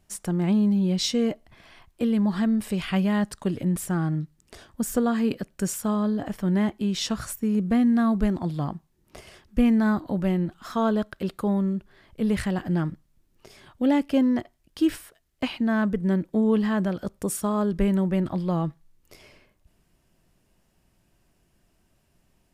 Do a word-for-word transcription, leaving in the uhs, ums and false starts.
مستمعين هي شيء اللي مهم في حياة كل إنسان، والصلاة هي اتصال ثنائي شخصي بيننا وبين الله، بيننا وبين خالق الكون اللي خلقنا. ولكن كيف إحنا بدنا نقول هذا الاتصال بينه وبين الله؟